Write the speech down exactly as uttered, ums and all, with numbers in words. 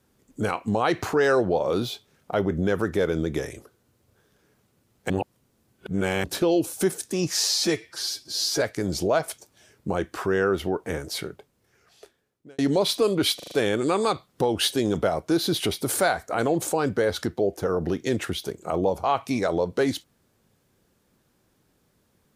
Now, my prayer was I would never get in the game. And until fifty-six seconds left, my prayers were answered. Now, you must understand, and I'm not boasting about this, it's just a fact. I don't find basketball terribly interesting. I love hockey, I love baseball.